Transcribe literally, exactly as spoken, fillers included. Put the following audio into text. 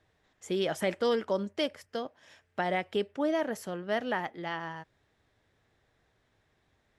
¿sí? O sea, el- todo el contexto para que pueda resolver la, la